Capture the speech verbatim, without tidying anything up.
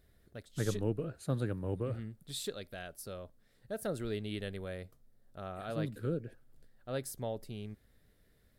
like like shit. a MOBA. Sounds like a MOBA. Mm-hmm. Just shit like that. So that sounds really neat. Anyway, uh, I like good. I like small team.